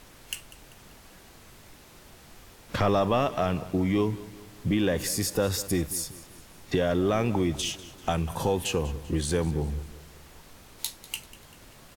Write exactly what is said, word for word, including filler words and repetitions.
Calabar and Uyo be like sister states. Their language and culture resemble.